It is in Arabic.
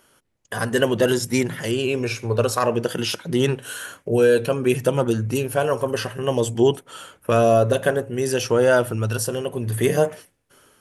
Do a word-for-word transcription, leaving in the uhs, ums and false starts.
عندنا مدرس دين حقيقي، مش مدرس عربي داخل يشرح دين، وكان بيهتم بالدين فعلا، وكان بيشرح لنا مظبوط. فده كانت ميزة شوية في المدرسة اللي أنا كنت فيها.